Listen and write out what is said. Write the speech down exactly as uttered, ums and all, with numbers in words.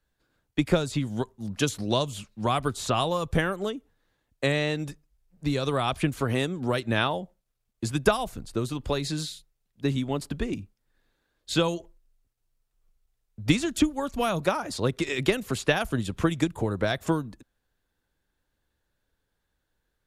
because he r- just loves Robert Saleh, apparently. And the other option for him right now is the Dolphins. Those are the places that he wants to be. So these are two worthwhile guys. Like, again, for Stafford, he's a pretty good quarterback. For